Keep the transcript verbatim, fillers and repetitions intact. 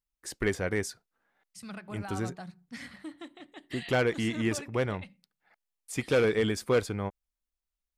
expresar eso. Eso me recuerda Entonces, a Avatar. Y claro, y, y es, bueno, sí, claro, el esfuerzo, ¿no?